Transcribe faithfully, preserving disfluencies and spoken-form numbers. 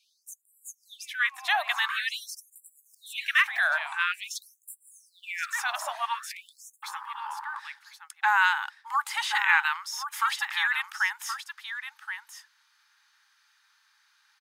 to write the joke, and then he would make an actor. Um, so it's a little, for some people, startling for some people. Uh, Morticia Addams first appeared in print. First appeared in print.